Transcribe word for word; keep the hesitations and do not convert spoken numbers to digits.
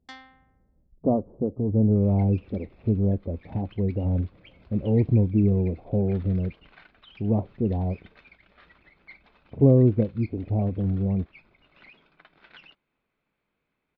Dark circles under her eyes, got a cigarette that's halfway gone, an Oldsmobile with holes in it, rusted out, clothes that you can tell have been worn